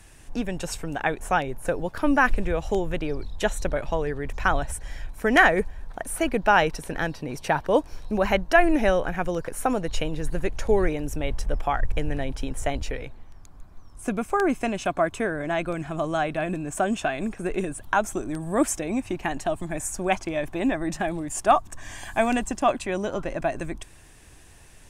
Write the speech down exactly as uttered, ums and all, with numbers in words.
even just from the outside. So we'll come back and do a whole video just about Holyrood Palace. For now, let's say goodbye to St Anthony's Chapel and we'll head downhill and have a look at some of the changes the Victorians made to the park in the nineteenth century. So before we finish up our tour and I go and have a lie down in the sunshine, because it is absolutely roasting if you can't tell from how sweaty I've been every time we've stopped, I wanted to talk to you a little bit about the Victorian